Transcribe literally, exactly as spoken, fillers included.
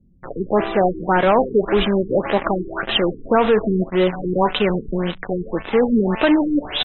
i podczas baroku, później w epokach przejściowych między barokiem i klasycyzmem, ponieważ